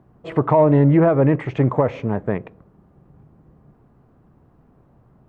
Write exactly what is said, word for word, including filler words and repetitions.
for calling in. You have an interesting question, I think.